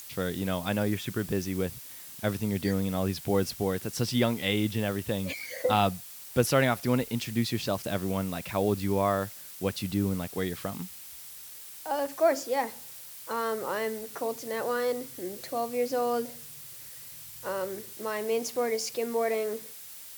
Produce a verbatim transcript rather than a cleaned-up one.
for, you know, I know you're super busy with everything you're doing and all these board sports at such a young age and everything. Uh, but starting off, do you want to introduce yourself to everyone, like how old you are, what you do, and like where you're from? Uh, of course, yeah. Um, I'm Colton Etwine. I'm twelve years old. Um, my main sport is skimboarding.